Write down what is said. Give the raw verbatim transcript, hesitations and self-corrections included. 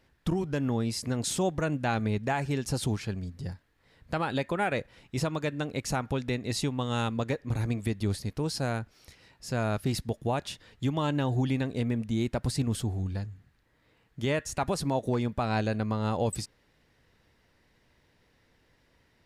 through the noise ng sobrang dami dahil sa social media. Tama, like kunwari, isang magandang example din is yung mga mag- maraming videos nito sa sa Facebook Watch, yung mga nahuli ng M M D A tapos sinusuhulan. Gets? Tapos makukuha yung pangalan ng mga office.